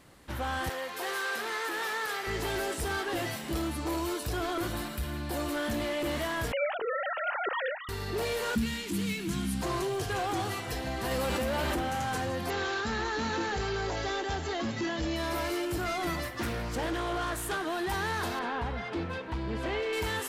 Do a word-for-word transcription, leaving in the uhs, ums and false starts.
Faltar, ya no sabes tus gustos, tu manera. Ni lo que hicimos juntos, algo te va a faltar, lo estarás extrañando. Ya no vas a volar, me seguirás